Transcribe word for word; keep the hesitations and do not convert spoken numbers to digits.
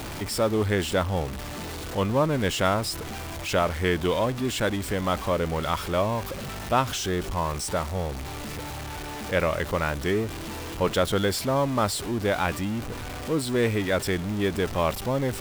صد و هجده عنوان نشست شرح دعای شریف مکارم الاخلاق بخش پانزدهم. ارائه کننده حجت الاسلام مسعود ادیب، عضو هیئت علمی دپارتمان